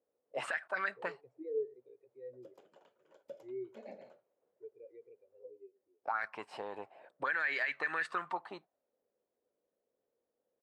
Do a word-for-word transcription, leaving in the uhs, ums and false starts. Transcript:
Exactamente. El que sí es de, el que sí es de New Jersey. Sí, yo creo, yo creo que es de New Jersey. Ah, qué chévere. Bueno, ahí, ahí te muestro un poquito